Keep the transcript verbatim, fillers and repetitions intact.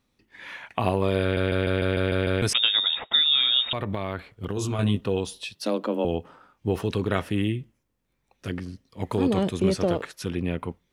Ale v farbách, rozmanitosť celkovo vo fotografii, tak okolo ano, tohto sme sa to... tak chceli nejako